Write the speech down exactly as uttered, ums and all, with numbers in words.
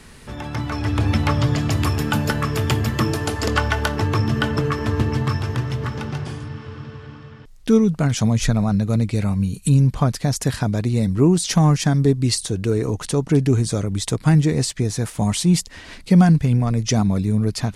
درود بر شما شنوندگان گرامی. این پادکست خبری امروز چهارشنبه بیست و دوم اکتبر دو هزار و بیست و پنج اسپیس فارسی است که من پیمان جمالی اون رو تقدیم